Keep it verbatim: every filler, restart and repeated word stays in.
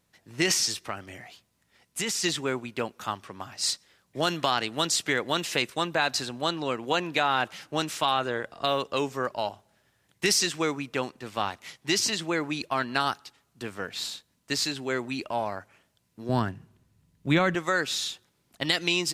This is primary. This is where we don't compromise. One body, one spirit, one faith, one baptism, one Lord, one God, one Father over all. This is where we don't divide. This is where we are not diverse. This is where we are one. We are diverse. And that means